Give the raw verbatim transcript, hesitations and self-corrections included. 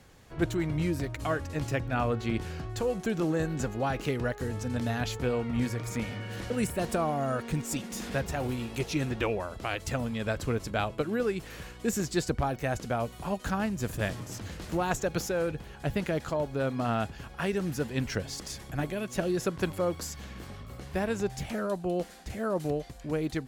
between music, art, and technology, told through the lens of Y K Records and the Nashville music scene. At least that's our conceit. That's how we get you in the door, by telling you that's what it's about. But really, this is just a podcast about all kinds of things. The last episode, I think I called them uh, items of interest. And I gotta tell you something, folks. That is a terrible, terrible way to